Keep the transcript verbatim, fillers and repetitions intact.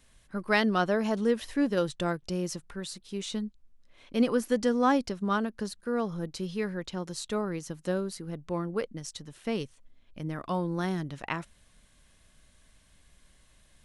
Her grandmother had lived through those dark days of persecution, and it was the delight of Monica's girlhood to hear her tell the stories of those who had borne witness to the faith in their own land of Africa.